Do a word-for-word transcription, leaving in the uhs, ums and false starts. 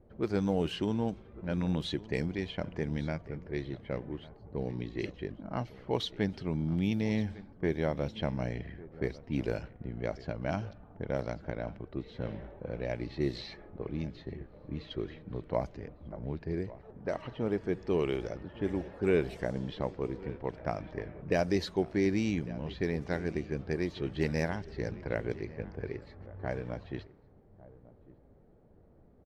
Scuze, nouăzeci și unu, în unu septembrie și am terminat în treizeci august două mii zece. A fost pentru mine perioada cea mai fertilă din viața mea, perioada în care am putut să-mi realizez dorințe, visuri, nu toate, dar multele, de a face un referitoriu, de a aduce lucrări care mi s-au părut importante, de a descoperi o serie întreagă de cântăreți, o generație întreagă de cântăreți, care în acest